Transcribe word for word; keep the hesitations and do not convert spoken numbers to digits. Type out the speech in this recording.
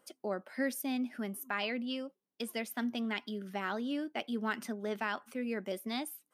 or person who inspired you? Is there something that you value that you want to live out through your business?